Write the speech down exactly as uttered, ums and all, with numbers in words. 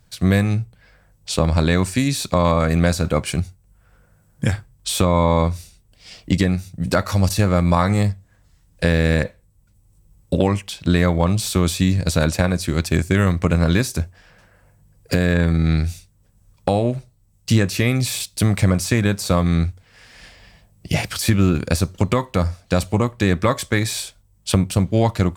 men som har lave fees og en masse adoption. Ja. Så igen, der kommer til at være mange øh, alt layer ones, så at sige, altså alternativer til Ethereum på den her liste. Øhm, og de her chains, dem kan man se lidt som, ja, i princippet, altså produkter. Deres produkt, det er Blockspace, som, som bruger, kan du